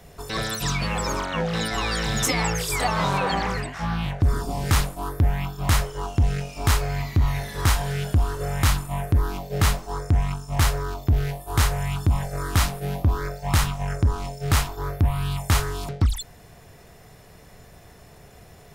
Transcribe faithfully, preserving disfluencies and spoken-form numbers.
Death Star.